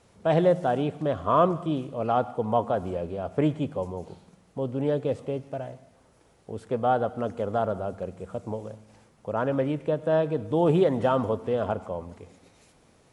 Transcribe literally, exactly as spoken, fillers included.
पहले तारीख में हाम की औलाद को मौका दिया गया, अफ्रीकी कौमों को, वो दुनिया के स्टेज पर आए, उसके बाद अपना किरदार अदा करके ख़त्म हो गए। कुरान मजीद कहता है कि दो ही अंजाम होते हैं हर कौम के,